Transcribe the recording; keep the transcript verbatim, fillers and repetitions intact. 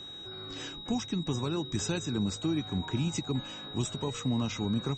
Пушкин позволял писателям, историкам, критикам, выступавшим у нашего микрофона,